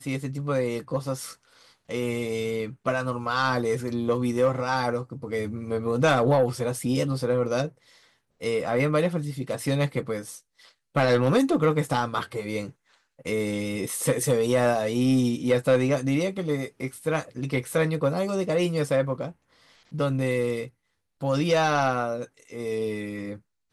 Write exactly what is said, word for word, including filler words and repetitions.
sí, ese tipo de cosas eh, paranormales, los videos raros, que- porque me preguntaba, wow, ¿será cierto? ¿Será verdad? Eh, habían varias falsificaciones que pues para el momento creo que estaban más que bien. Eh, se, se veía ahí y hasta diga- diría que le extra, que extraño con algo de cariño esa época, donde podía... eh,